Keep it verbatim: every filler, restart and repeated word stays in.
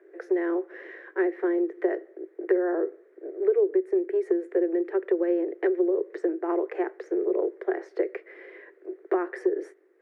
Now, I find that there are little bits and pieces that have been tucked away in envelopes and bottle caps and little plastic boxes